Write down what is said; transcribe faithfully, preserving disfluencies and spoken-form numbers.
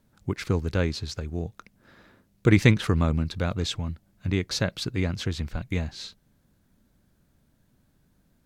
which fill the days as they walk. But he thinks for a moment about this one, and he accepts that the answer is in fact yes.